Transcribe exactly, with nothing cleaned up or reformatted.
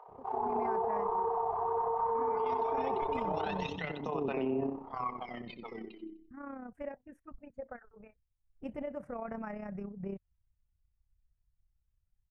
सुनने में आता है। रजिस्टर्ड तो होता नहीं है। हाँ कमेटी कमेटी। हाँ फिर आप किसको पीछे पड़ोगे, इतने तो फ्रॉड हमारे यहाँ देश